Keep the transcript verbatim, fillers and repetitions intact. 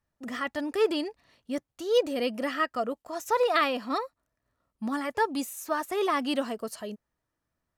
उद्घाटनकै दिन यति धेरै ग्राहकहरू कसरी आए हँ? मलाई त विश्वासै लागिरहेको छैन।